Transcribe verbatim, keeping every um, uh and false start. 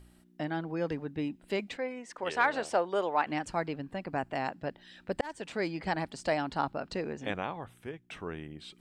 and unwieldy would be fig trees. Of course, yeah. ours are so little right now, it's hard to even think about that. But but that's a tree you kind of have to stay on top of, too, isn't it? And our fig trees